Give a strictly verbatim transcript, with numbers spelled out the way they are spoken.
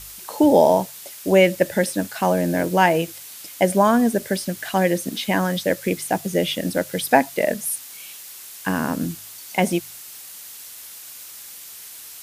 cool with the person of color in their life, as long as the person of color doesn't challenge their presuppositions or perspectives. Um, as you